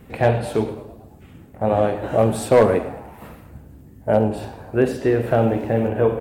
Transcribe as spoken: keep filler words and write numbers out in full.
cancel, and I, I'm sorry. And this dear family came and helped